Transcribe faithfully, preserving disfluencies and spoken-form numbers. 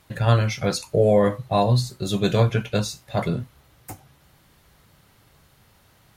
Amerikanisch als "oar" aus, so bedeutet es Paddel.